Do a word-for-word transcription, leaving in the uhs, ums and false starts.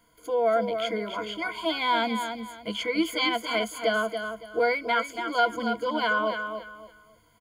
Four, make sure you're washing your hands. Make sure you sanitize stuff. Wear a mask and glove when you go out.